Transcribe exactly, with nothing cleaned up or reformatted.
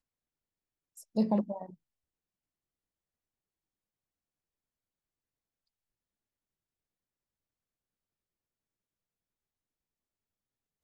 Super completo.